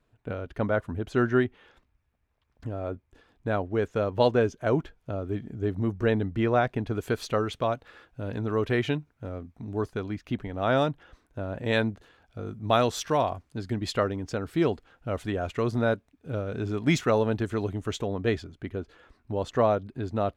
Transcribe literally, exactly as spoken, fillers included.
uh, to come back from hip surgery. Uh, now, with uh, Valdez out, uh, they, they've moved Brandon Bielak into the fifth starter spot uh, in the rotation, uh, worth at least keeping an eye on. Uh, and uh, Miles Straw is going to be starting in center field uh, for the Astros, and that uh, is at least relevant if you're looking for stolen bases, because while Straw is not